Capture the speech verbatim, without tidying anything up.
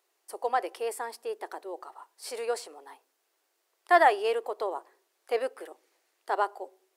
そこまで計算していたかどうかは知る由もない。ただ言えることは手袋、タバコ、